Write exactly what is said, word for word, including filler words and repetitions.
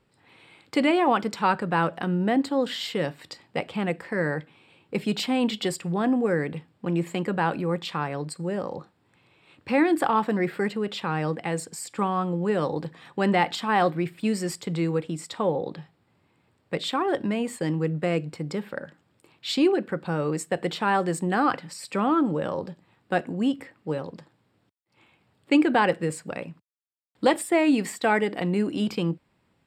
Today I want to talk about a mental shift that can occur if you change just one word when you think about your child's will. Parents often refer to a child as strong-willed when that child refuses to do what he's told. But Charlotte Mason would beg to differ. She would propose that the child is not strong-willed, but weak-willed. Think about it this way. Let's say you've started a new eating